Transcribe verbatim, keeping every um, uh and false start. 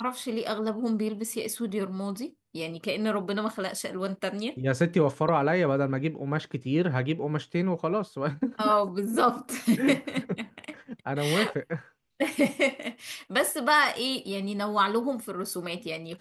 معرفش ليه اغلبهم بيلبس يا اسود يا رمادي، يعني كأن ربنا ما خلقش الوان تانية. يا ستي وفروا عليا، بدل ما اجيب قماش كتير هجيب قماشتين وخلاص. اه بالظبط. انا موافق. بس بقى ايه، يعني نوع لهم في الرسومات يعني.